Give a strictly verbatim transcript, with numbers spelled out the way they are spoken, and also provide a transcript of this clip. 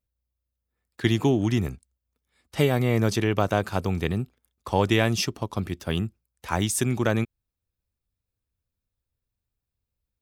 그리고 우리는 태양의 에너지를 받아 가동되는 거대한 슈퍼컴퓨터인 다이슨구라는